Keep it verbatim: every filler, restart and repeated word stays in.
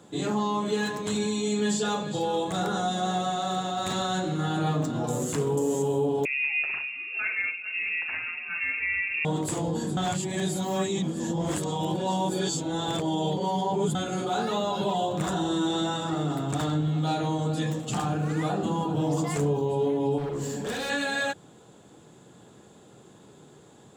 یهویانی شب با من نرم باشو تو مشکزایی مطابافش نما کربلا با من برات کربلا با تو